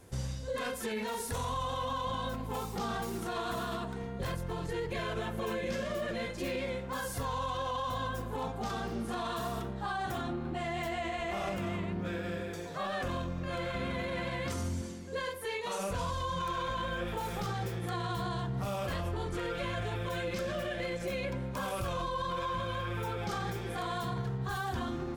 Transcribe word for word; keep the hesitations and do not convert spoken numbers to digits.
Let's sing a song for Kwanzaa. Let's pull together for unity. A song for Kwanzaa. Harambee, Harambee, Harambee. Let's sing a song for Kwanzaa. Let's pull together for unity. A song for Kwanzaa. Harambee.